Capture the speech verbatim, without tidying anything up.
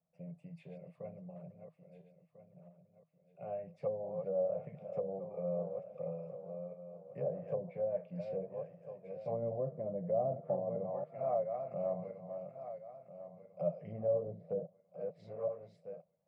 teacher, a friend of mine, a friend, a friend of mine. I told, uh, I think I told, uh, uh, yeah, he told Jack, he said, so we were working on the God Farm. Um, uh, he noticed that, he noticed that